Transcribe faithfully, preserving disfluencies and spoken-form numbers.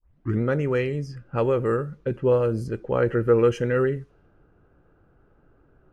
In many ways, however, it was quite revolutionary.